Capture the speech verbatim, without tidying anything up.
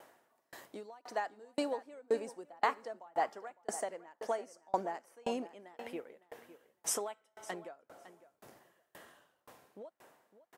You liked that movie? Well, here are movies with that actor, by that director, set in that place, on that theme, in that period. Select and go. What,